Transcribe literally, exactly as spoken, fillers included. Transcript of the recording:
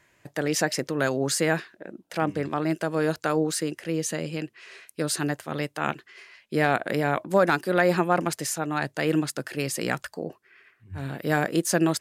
Että lisäksi tulee uusia. Trumpin valinta voi johtaa uusiin kriiseihin, jos hänet valitaan. Ja, ja voidaan kyllä ihan varmasti sanoa, että ilmastokriisi jatkuu. Ja itse